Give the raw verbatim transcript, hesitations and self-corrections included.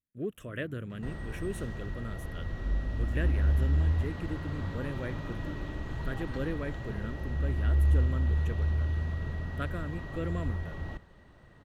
वो थोड्या धर्मांनी अश्योय संकल्पना आसतात, म्हटल्यार ह्या जल्मांत जें कितें तुमी बरें वायट करतात, ताचे बरे वायट परिणाम तुमकां ह्याच जल्मांत भोगचे पडटात. ताका आमी कर्मा म्हणटात.